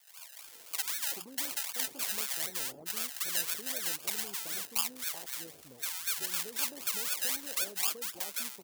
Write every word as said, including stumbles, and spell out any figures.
To do this, first look down around you, and as soon as an enemy senses you, act your smoke. The invisible smoke from your orb could block you from